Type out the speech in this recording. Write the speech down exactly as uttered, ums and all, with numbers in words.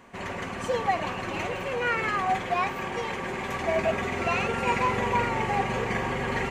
ಶಿವರಾಜನ